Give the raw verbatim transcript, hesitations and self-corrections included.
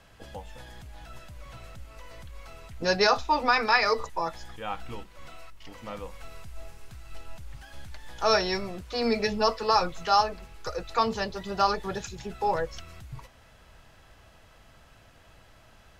oppassen. Ja, die had volgens mij mij ook gepakt. Ja, klopt. Volgens mij wel. Oh, je teaming is not allowed. Dadelijk, het kan zijn dat we dadelijk worden gereport.